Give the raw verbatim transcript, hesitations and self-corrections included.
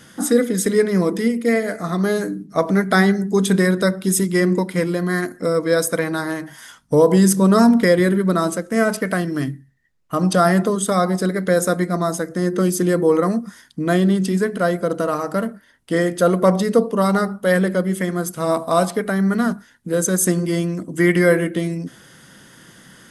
सिर्फ इसलिए नहीं होती कि हमें अपना टाइम कुछ देर तक किसी गेम को खेलने में अ, व्यस्त रहना है। हॉबीज को ना हम कैरियर भी बना सकते हैं आज के टाइम में। हम चाहें तो उससे आगे चल के पैसा भी कमा सकते हैं। तो इसलिए बोल रहा हूँ, नई नई चीजें ट्राई करता रहा कर। कि चलो पबजी तो पुराना पहले कभी फेमस था, आज के टाइम में ना जैसे सिंगिंग, वीडियो एडिटिंग,